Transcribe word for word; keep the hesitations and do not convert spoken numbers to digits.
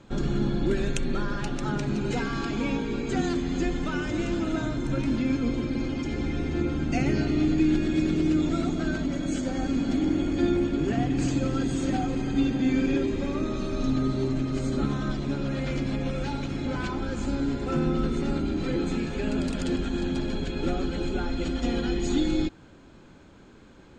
With my undying, death-defying love for you, envy will hurt itself. Let yourself be beautiful, sparkling of flowers and pearls and pretty girls. Love is like an energy.